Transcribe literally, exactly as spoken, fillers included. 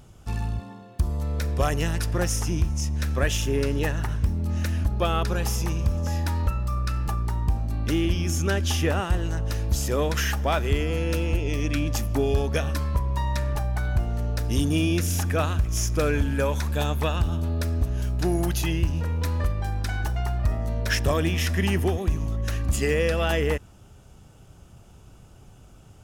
Понять, простить, прощения попросить. И изначально все ж поверить в Бога и не искать столь легкого пути, что лишь кривою делает